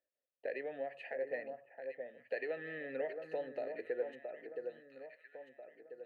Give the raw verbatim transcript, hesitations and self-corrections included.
تقريبا ما رحتش حاجة تاني. تقريبا رحت طنطا قبل كده.